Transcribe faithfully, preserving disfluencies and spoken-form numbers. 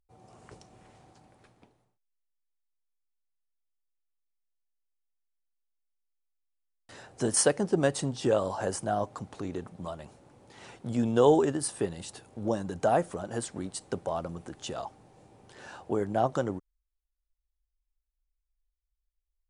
The second dimension gel has now completed running. You know it is finished when the die front has reached the bottom of the gel. We're now going to